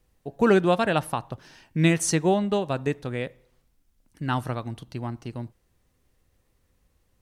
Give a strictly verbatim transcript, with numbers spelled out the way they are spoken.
o quello che doveva fare l'ha fatto. Nel secondo va detto che naufraga con tutti quanti i